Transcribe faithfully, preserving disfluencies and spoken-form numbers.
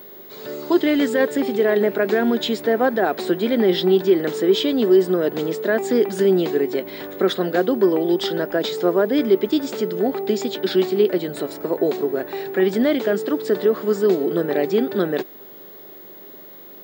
Ход реализации федеральной программы «Чистая вода» обсудили на еженедельном совещании выездной администрации в Звенигороде. В прошлом году было улучшено качество воды для пятидесяти двух тысяч жителей Одинцовского округа. Проведена реконструкция трех вэ зэ у – номер один, номер